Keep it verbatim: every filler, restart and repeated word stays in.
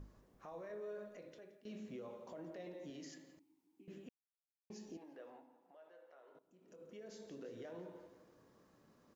However attractive your content is, if it is in the mother tongue, it appeals to the young